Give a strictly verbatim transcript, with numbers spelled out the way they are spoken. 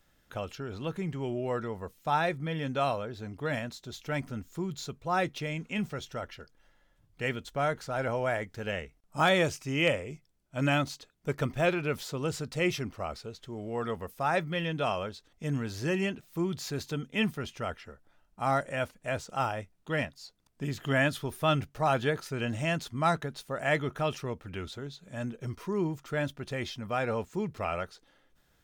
Culture is looking to award over five million dollars in grants to strengthen food supply chain infrastructure. David Sparks, Idaho Ag Today. I S D A announced the competitive solicitation process to award over five million dollars in Resilient Food System Infrastructure, R F S I, grants. These grants will fund projects that enhance markets for agricultural producers and improve transportation of Idaho food products